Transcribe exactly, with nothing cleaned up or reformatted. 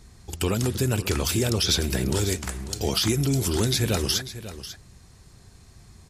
Doctorándote en arqueología a los sesenta y nueve o siendo influencer a los...